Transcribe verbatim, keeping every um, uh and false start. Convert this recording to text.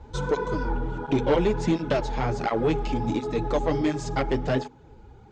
spoken. The only thing that has awakened is the government's appetite